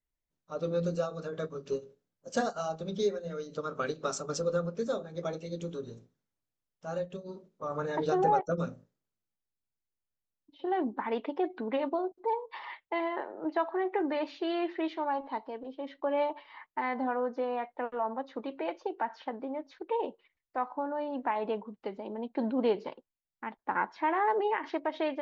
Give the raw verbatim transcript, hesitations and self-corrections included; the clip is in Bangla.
আর তুমি তো যাও কোথাও একটা ঘুরতে। আচ্ছা, আহ, তুমি কি মানে ওই তোমার বাড়ির পাশাপাশি কোথাও ঘুরতে যাও নাকি বাড়ি থেকে একটু দূরে? তাহলে একটু আহ, মানে আমি জানতে আসলে পারতাম আর। আসলে বাড়ি থেকে দূরে বলতে আহ, যখন একটু বেশি ফ্রি সময় থাকে, বিশেষ করে আহ, ধরো যে একটা লম্বা ছুটি পেয়েছি, পাঁচ সাত দিনের ছুটি, তখন ওই বাইরে ঘুরতে যাই, মানে একটু দূরে যাই। আর তাছাড়া আমি আশেপাশে